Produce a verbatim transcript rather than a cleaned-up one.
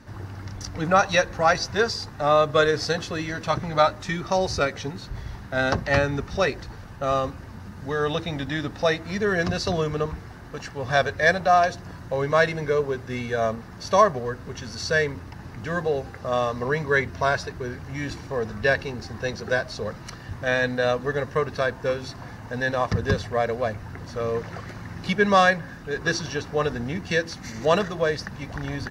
We've not yet priced this, uh, but essentially you're talking about two hull sections uh, and the plate. Um, we're looking to do the plate either in this aluminum, which will have it anodized, or we might even go with the um, starboard, which is the same durable uh, marine grade plastic we used for the deckings and things of that sort. And uh, we're going to prototype those and then offer this right away. So keep in mind that this is just one of the new kits, one of the ways that you can use it.